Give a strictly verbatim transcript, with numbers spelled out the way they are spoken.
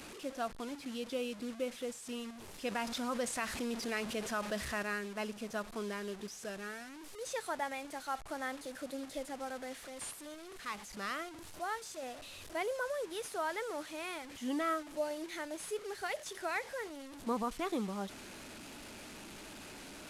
کتابخونه توی یه جای دور بفرستیم که بچه ها به سختی میتونن کتاب بخرن ولی کتاب خوندن رو دوست دارن؟ میشه خودم انتخاب کنم که کدوم کتابا رو بفرستیم؟ حتما. باشه، ولی مامان یه سوال مهم. جونم؟ با این همه سیب میخوای چی کار کنیم؟ موافقیم باهاش.